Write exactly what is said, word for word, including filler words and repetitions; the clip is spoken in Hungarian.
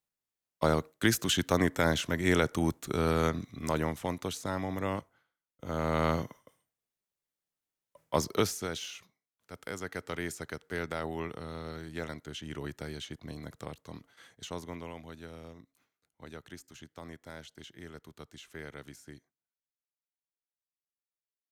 A krisztusi tanítás meg életút nagyon fontos számomra. Az összes, tehát ezeket a részeket például jelentős írói teljesítménynek tartom. És azt gondolom, hogy, hogy a krisztusi tanítást és életutat is félreviszi.